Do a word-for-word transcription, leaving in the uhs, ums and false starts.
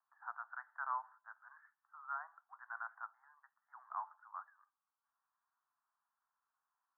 hat das Recht darauf, erwünscht zu sein und in einer stabilen Beziehung aufzuwachsen.